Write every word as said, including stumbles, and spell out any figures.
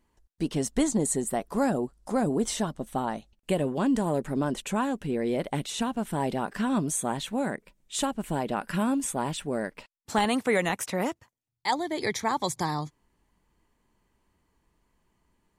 Because businesses that grow, grow with Shopify. Get a one dollar per month trial period at shopify.com slash work. Shopify.com slash work. Planning for your next trip? Elevate your travel style